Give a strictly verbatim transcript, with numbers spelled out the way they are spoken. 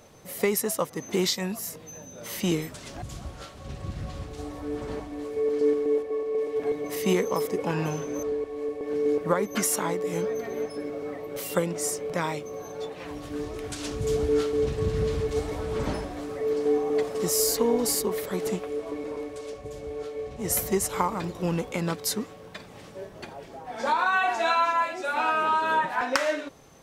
Faces of the patients, fear. Fear of the unknown. Right beside them, friends die. It's so, so frightening. Is this how I'm going to end up too?